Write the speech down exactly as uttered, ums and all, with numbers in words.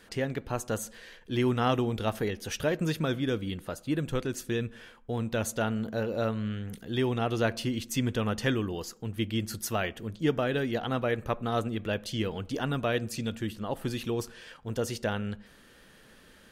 gepasst, dass Leonardo und Raphael zerstreiten sich mal wieder, wie in fast jedem Turtles-Film, und dass dann äh, ähm, Leonardo sagt, hier, ich zieh mit Donatello los und wir gehen zu zweit. Und ihr beide, ihr anderen beiden Pappnasen, ihr bleibt hier. Und die anderen beiden ziehen natürlich dann auch für sich los und dass sich dann